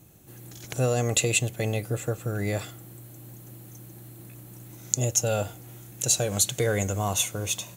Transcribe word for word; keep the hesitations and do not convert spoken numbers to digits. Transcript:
The Lamentations by Nigriffer Faria. It's, uh, decided wants to bury in the moss first.